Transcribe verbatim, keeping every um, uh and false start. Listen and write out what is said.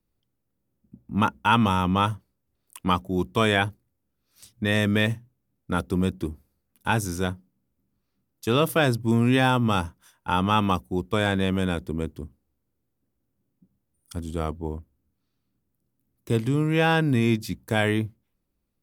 ama ama maka ụtọ ya na-eme na tomato. Azịza: jollof rice bụ nri ama ama maka ụtọ ya na-eme na tomato. Ajụjụ abụọ. Kedu nri a na-ejikarị